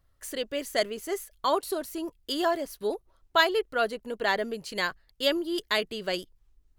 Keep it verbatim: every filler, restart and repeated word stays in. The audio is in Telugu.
క్స్ repair services out sourcing ఇఆర్ఎస్ఓ pilot ప్రాజెక్టును ప్రారంభించిన ఎంఇఐటివై